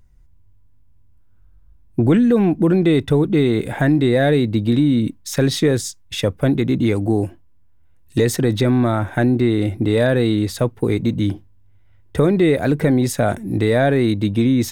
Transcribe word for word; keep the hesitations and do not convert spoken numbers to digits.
Gulɗum ɓurnde towde hannde yaari digiri Celsius shappanɗe ɗiɗi e goo, lessere jemma hannde nde yaaray sappo e ɗiɗi, towde alkamisa nde yaaray digiri